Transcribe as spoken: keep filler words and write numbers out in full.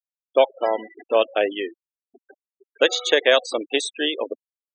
dot com dot a u. Let's check out some history of the